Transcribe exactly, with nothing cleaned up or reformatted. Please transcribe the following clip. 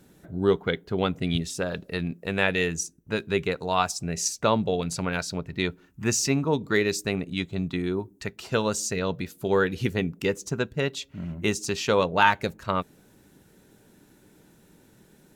real quick to one thing you said, and, and that is that they get lost and they stumble when someone asks them what they do. The single greatest thing that you can do to kill a sale before it even gets to the pitch mm. is to show a lack of confidence.